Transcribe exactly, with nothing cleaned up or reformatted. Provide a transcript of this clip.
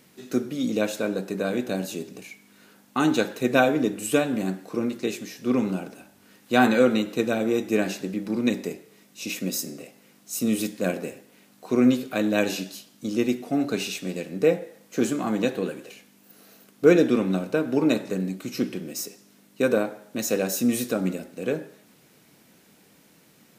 tıbbi ilaçlarla tedavi tercih edilir. Ancak tedaviyle düzelmeyen kronikleşmiş durumlarda, yani örneğin tedaviye dirençli bir burun eti şişmesinde, sinüzitlerde, kronik alerjik, ileri konka şişmelerinde çözüm ameliyat olabilir. Böyle durumlarda burun etlerinin küçültülmesi ya da mesela sinüzit ameliyatları